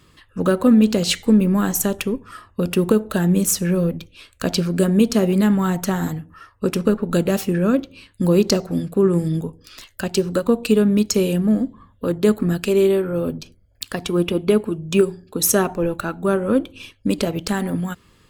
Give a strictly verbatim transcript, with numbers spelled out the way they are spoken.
Vugako mita kikumi mu asatu otuuke ku Kamis Road. Kati vuga mita bina mu ataano otuuke ku Gaddafi Road ng'oyita ku Nkulungo. Kati vugako kilomita emu odde ku Makerere Road. Kati wetodde ku ddyo ku Saapolo Kaggwa Road mita bitaano mu